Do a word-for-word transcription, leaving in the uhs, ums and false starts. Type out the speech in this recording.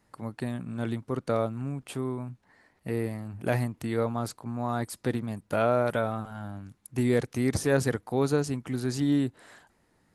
como que no le importaban mucho, eh, la gente iba más como a experimentar, a divertirse, a hacer cosas, incluso si